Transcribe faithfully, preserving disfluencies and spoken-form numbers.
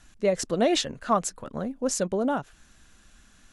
The explanation, consequently, was simple enough.